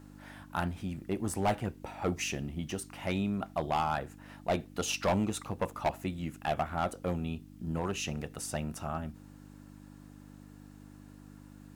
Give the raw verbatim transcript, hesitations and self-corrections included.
and he it was like a potion. He just came alive, like the strongest cup of coffee you've ever had, only nourishing at the same time.